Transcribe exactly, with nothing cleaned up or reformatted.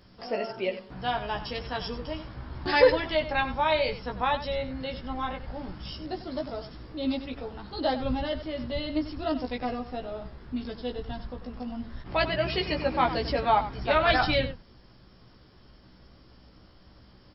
Să respir. Da, la ce să ajute? Mai multe tramvaie să bage, deci nu are cum. Și destul de prost. Mie mi-e frică una. Nu de aglomerație, de nesiguranță pe care oferă mijloacele de transport în comun. Poate reușește să facă ceva. Eu mai cer.